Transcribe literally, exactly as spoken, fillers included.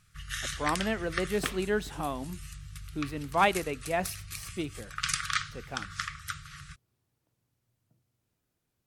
a prominent religious leader's home who's invited a guest speaker to come.